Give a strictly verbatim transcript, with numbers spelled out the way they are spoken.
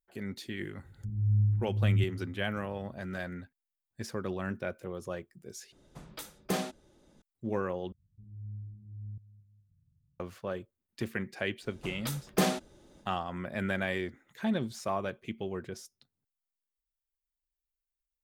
into role-playing games in general, and then I sort of learned that there was like this world of like different types of games, um and then I kind of saw that people were just